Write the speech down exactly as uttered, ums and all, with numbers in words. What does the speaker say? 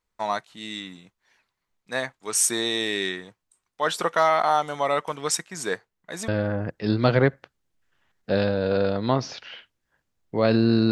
lá que, né, você pode trocar a memória quando você quiser. Mas e المغرب، آه، مصر، ولا